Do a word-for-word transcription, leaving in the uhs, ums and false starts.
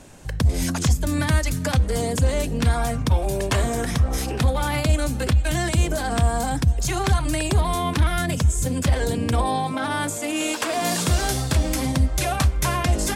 Just the magic of this ignite moment. You know I ain't a big believer, but you got me on my knees and telling all my secrets. Looking in your eyes,